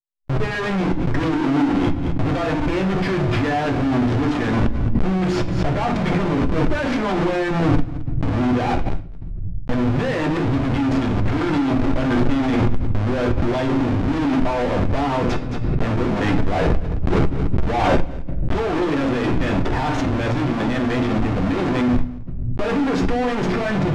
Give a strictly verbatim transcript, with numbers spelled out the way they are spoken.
very good movie about an amateur jazz musician who's about to become a professional when he dies. And then he begins his journey into understanding what life is really all about and what makes life worthwhile. Soul really has a fantastic message, and the animation is amazing, but I think the story is trying to